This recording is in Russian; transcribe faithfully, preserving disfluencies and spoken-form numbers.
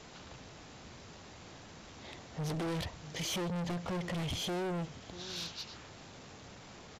Сбер, ты сегодня такой красивый.